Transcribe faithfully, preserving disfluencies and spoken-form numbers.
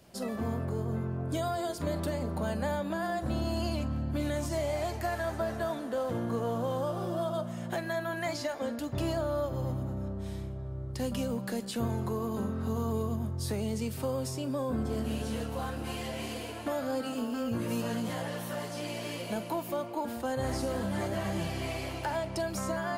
Zogo, nyoyo zimetwekwa na amani, minazeeka na bado mdogo, ananonesha matukio, tageuka chongo, siwezi force moja, nije kwa mbili, magharibi, na kufa kufa na zona, hata msa